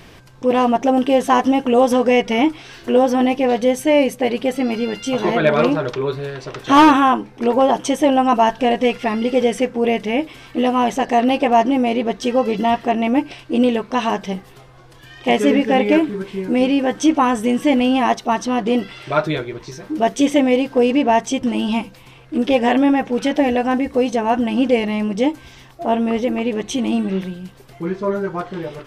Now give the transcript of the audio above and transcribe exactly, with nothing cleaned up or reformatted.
पूरा मतलब उनके साथ में क्लोज हो गए थे, क्लोज होने की वजह से इस तरीके से मेरी बच्ची गायब हो गई। हाँ हाँ लोगों अच्छे से उन लोग बात कर रहे थे, एक फैमिली के जैसे पूरे थे। इन लोग ऐसा करने के बाद में मेरी बच्ची को किडनैप करने में इन्हीं लोग का हाथ है। कैसे भी करके मेरी बच्ची पाँच दिन से नहीं है, आज पाँचवा दिन। बात हुई आपकी बच्ची से? बच्ची से मेरी कोई भी बातचीत नहीं है। इनके घर में मैं पूछे तो इन लोग भी कोई जवाब नहीं दे रहे हैं मुझे, और मुझे मेरी बच्ची नहीं मिल रही है। पुलिस वालों से बात करी?